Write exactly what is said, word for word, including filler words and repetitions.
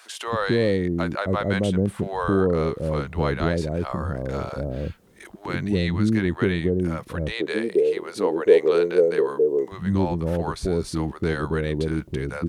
story I, I, I mentioned before uh, for Dwight Eisenhower. Uh, when he was getting ready uh, for D-Day, he was over in England, and they were moving all the forces over there ready to do that